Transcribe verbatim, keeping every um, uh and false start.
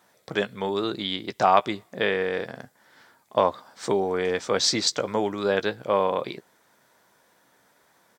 på den måde i et derby, øh, og få, øh, få assist og mål ud af det, og